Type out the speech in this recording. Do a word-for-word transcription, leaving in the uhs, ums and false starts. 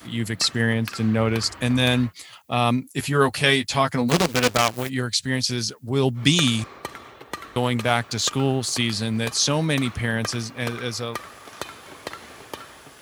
you've experienced and noticed. And then um, if you're okay talking a little bit about what your experiences will be going back to school season, that so many parents, as, as a